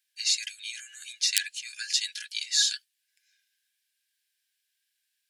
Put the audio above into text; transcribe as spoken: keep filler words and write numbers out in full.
e si riunirono in cerchio al centro di essa.